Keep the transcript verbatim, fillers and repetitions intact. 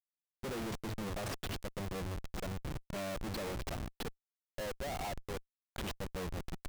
której jesteśmy raz, że tak powiem, udziałowcami. Ja, a to Krzysztof Wojewódzki.